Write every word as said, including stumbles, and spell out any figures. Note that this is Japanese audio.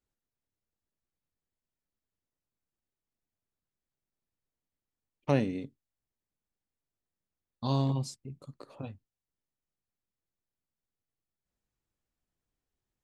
はい。ああ、性格。はい。